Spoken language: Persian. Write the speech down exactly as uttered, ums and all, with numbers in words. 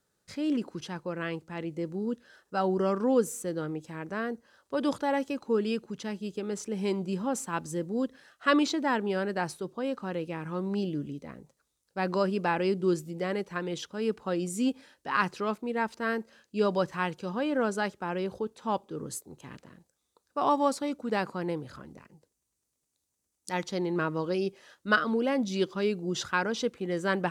خیلی کوچک و رنگ پریده بود و او را روز صدا می کردند، با دخترک کلی کوچکی که مثل هندی ها سبزه بود همیشه در میان دست و پای کارگرها می لولیدند و گاهی برای دزدیدن تمشکای پاییزی به اطراف می رفتند یا با ترکه های رازک برای خود تاب درست می کردند و آوازهای کودکانه می خواندند. در چنین مواقعی معمولاً جیغ‌های گوشخراش پیرزن به